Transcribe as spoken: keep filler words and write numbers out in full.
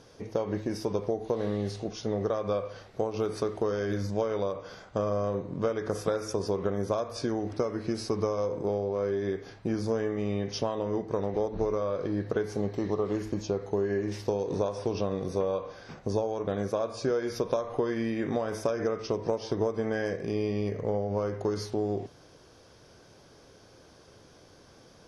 Hteo bih isto da pohvalim i Skupštinu grada Požarevca koja je izdvojila velika sredstva za organizaciju. Hteo bih isto da izdvojim i članove upravnog odbora i predsjednika Igora Ristića koji je isto zaslužan za ovu organizaciju, a isto tako i moje saigrače od prošle godine i koji su